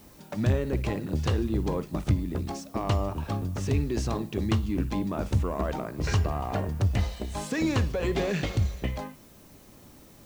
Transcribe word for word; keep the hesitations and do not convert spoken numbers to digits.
Man, I cannot tell you what my feelings are. Sing this song to me, you'll be my Fräulein star. Sing it, baby!